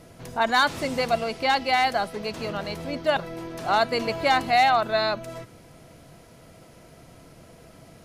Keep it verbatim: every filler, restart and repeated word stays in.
हरनाथ सिंह दे वल्लों कहा गया है। दस देंगे कि उन्होंने ट्विटर ते लिखा है और